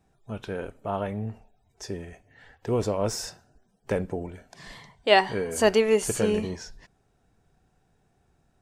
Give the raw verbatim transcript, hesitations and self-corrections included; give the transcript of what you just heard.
måtte bare ringe til, det var så også Dan Bolig. Ja, øh, så det vil sige,